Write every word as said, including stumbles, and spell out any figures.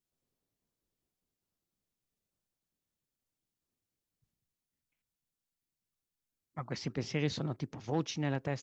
Ma questi pensieri sono tipo voci nella testa